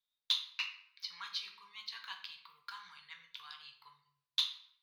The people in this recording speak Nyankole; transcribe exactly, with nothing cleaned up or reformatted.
Kimwe aha ikumi eky'akakiikuro kamwe n'emitwaro ikumi.